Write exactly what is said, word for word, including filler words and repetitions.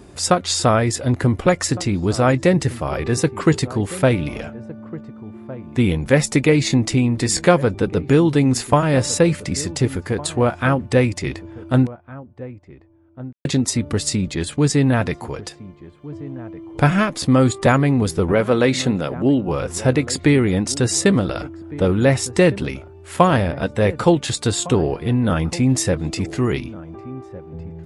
Such size and complexity was identified as a critical failure. The investigation team discovered that the building's fire safety certificates were outdated, and emergency procedures was inadequate. Perhaps most damning was the revelation that Woolworths had experienced a similar, though less deadly, fire at their Colchester store in nineteen seventy-three.